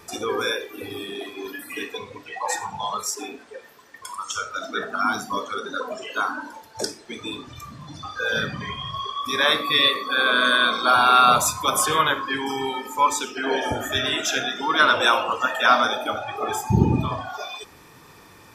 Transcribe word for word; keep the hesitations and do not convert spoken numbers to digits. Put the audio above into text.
dove i detenuti possono muoversi una certa libertà e svolgere delle attività. Quindi ehm, direi che eh, la situazione più, forse più felice in Liguria l'abbiamo a Porta Chiavari, che è un piccolo istituto